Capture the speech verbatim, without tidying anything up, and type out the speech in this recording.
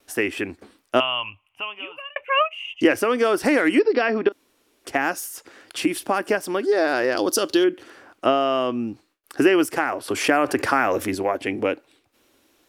station. Um, someone goes, you got approached? Yeah, someone goes, hey, are you the guy who does casts Chiefs podcast? I'm like, yeah, yeah. What's up, dude? Um, his name was Kyle, so shout out to Kyle if he's watching. But